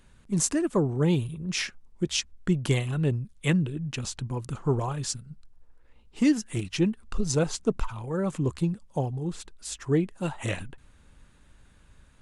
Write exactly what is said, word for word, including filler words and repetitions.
Instead of a range which began and ended just above the horizon, his agent possessed the power of looking almost straight ahead.